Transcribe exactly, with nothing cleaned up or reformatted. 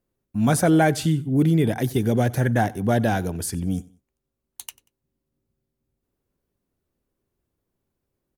Masallaci wuri ne da ake gabatar da ibada ga musulmi.